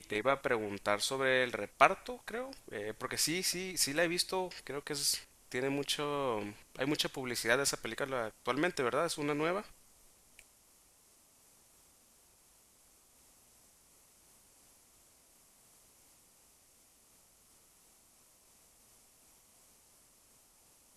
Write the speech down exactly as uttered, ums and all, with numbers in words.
Te iba a preguntar sobre el reparto, creo, eh, porque sí, sí, sí la he visto, creo que es, tiene mucho, hay mucha publicidad de esa película actualmente, ¿verdad? Es una nueva.